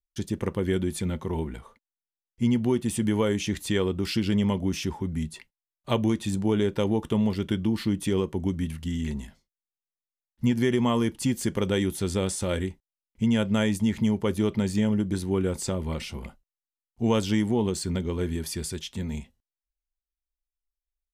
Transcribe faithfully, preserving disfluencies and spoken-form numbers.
проповедуйте на кровлях. И не бойтесь убивающих тело, души же не могущих убить, а бойтесь более того, кто может и душу, и тело погубить в гиене. Не две ли малые птицы продаются за осари, и ни одна из них не упадет на землю без воли Отца вашего. У вас же и волосы на голове все сочтены.